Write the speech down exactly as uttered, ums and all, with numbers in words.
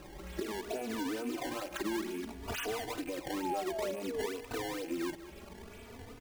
Enviando uma crise, a forma da comunidade econômica